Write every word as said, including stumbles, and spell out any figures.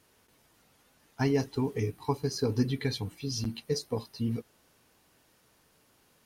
Hayato est professeur d'éducation physique et sportive.